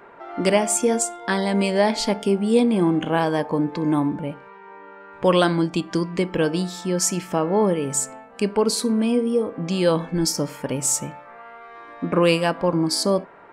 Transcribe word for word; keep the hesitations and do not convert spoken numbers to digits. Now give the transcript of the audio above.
gracias a la medalla que viene honrada con tu nombre, por la multitud de prodigios y favores que por su medio Dios nos ofrece. Ruega por nosotros,